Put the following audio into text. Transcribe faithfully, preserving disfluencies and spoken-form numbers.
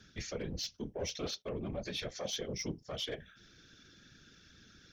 diferents propostes per a una mateixa fase o subfase.